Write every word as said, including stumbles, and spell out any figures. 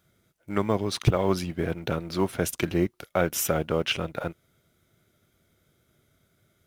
Numerus clausi werden dann so festgelegt, als sei Deutschland ein